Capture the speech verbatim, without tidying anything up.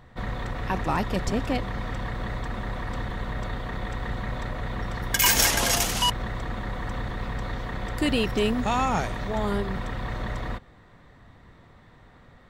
I'd like a ticket. Good evening. Hi. One.